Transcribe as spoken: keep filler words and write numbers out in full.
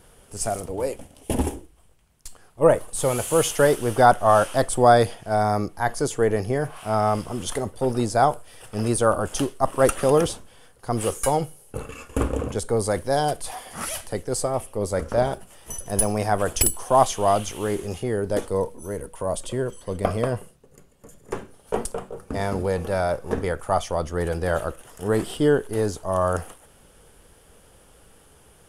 this out of the way. All right, so in the first straight, we've got our X Y um, axis right in here. Um, I'm just gonna pull these out, and these are our two upright pillars. Comes with foam, just goes like that. Take this off, goes like that. And then we have our two cross rods right in here that go right across here, plug in here. And would, uh, would be our cross rods right in there. Our, right here is our